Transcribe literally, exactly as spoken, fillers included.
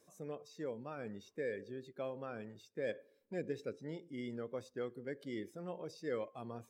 その死を前にして、十字架を前にして、ね、弟子たちに言い残しておくべき、その教えを余